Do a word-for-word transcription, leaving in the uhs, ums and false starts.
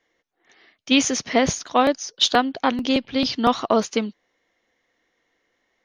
Dieses Pestkreuz stammt angeblich noch aus dem